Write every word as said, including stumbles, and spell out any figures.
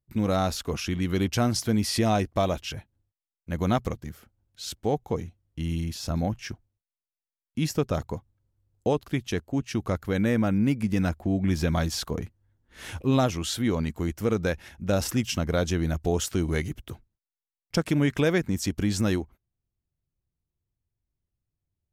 raskoš ili veličanstveni sjaj palače, nego naprotiv, spokoj i samoću. Isto tako, otkriće kuću kakve nema nigdje na kugli zemaljskoj. Lažu svi oni koji tvrde da slična građevina postoji u Egiptu. Čak i moji klevetnici priznaju